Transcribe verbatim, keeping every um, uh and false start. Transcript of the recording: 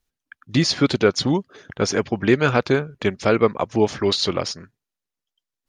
Dies führte dazu, dass er Probleme hatte, den Pfeil beim Abwurf loszulassen.